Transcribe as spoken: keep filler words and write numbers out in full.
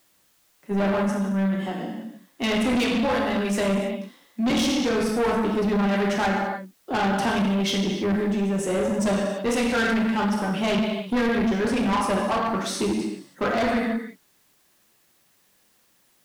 Because everyone's in the room in heaven. And it's going to be important that we say, mission goes forth because we want every tribe, uh, tongue, and nation to hear who Jesus is. And so this encouragement comes from, hey, here in New Jersey, and also our pursuit for every